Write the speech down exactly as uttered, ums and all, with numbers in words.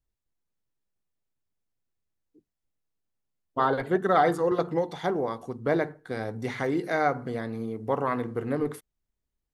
وعلى فكرة عايز أقول لك نقطة حلوة، خد بالك، آه، دي حقيقة يعني بره عن البرنامج.